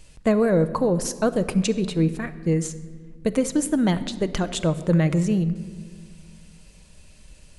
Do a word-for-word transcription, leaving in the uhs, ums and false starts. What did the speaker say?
There were, of course, other contributory factors, but this was the match that touched off the magazine.